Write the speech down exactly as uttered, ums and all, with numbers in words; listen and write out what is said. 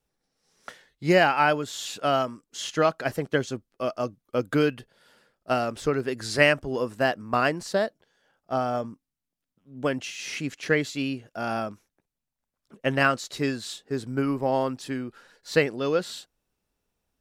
Yeah, I was um, struck. I think there's a a, a good um, sort of example of that mindset um, when Chief Tracy um, announced his his move on to Saint Louis.